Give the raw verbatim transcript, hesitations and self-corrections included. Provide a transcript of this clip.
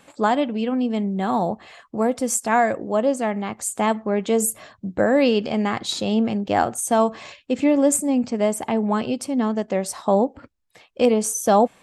flooded. We don't even know where to start. What is our next step? We're just buried in that shame and guilt. So if you're listening to this, I want you to know that there's hope. It is so